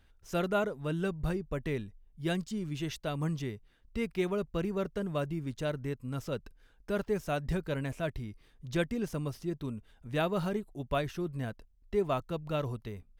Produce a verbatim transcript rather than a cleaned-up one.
सरदार वल्लभभाई पटेल यांची विशेषता म्हणजे ते केवळ परिवर्तनवादी विचार देत नसत, तर ते साध्य करण्यासाठी जटील समस्येतून व्यावहारिक उपाय शोधण्यात ते वाकबगार होते.